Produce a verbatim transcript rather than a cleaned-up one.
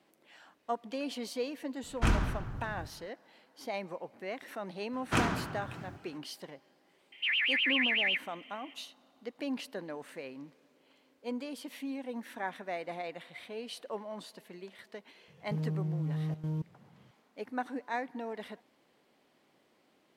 Op deze zevende zondag van Pasen zijn we op weg van Hemelvaartsdag naar Pinksteren. Dit noemen wij van ouds de Pinksternoveen. In deze viering vragen wij de Heilige Geest om ons te verlichten en te bemoedigen. Ik mag u uitnodigen